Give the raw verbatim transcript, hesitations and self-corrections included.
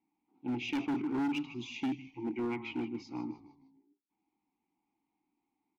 And the shepherd urged his sheep in the direction of the sun.